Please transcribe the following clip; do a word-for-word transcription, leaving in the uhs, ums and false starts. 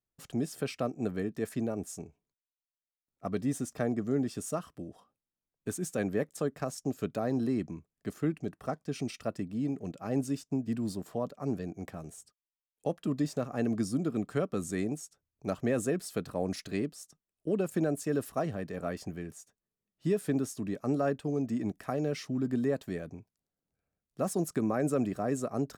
oft missverstandene Welt der Finanzen. Aber dies ist kein gewöhnliches Sachbuch. Es ist ein Werkzeugkasten für dein Leben, gefüllt mit praktischen Strategien und Einsichten, die du sofort anwenden kannst. Ob du dich nach einem gesünderen Körper sehnst, nach mehr Selbstvertrauen strebst oder finanzielle Freiheit erreichen willst, hier findest du die Anleitungen, die in keiner Schule gelehrt werden. Lass uns gemeinsam die Reise antreten